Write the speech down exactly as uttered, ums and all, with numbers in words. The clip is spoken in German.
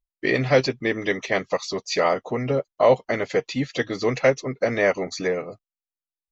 beinhaltet neben dem Kernfach Sozialkunde auch eine vertiefte Gesundheits- und Ernährungslehre.